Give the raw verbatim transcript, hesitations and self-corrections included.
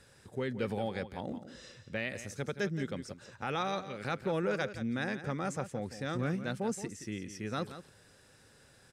quoi ils devront répondre, bien, ça serait peut-être mieux comme ça. Alors, rappelons-le rapidement, comment ça fonctionne. Dans le fond, c'est, c'est, ces entreprises